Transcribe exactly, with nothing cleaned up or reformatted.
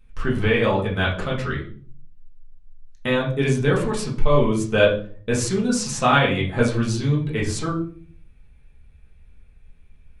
prevail in that country. And it is therefore supposed that as soon as society has resumed a certain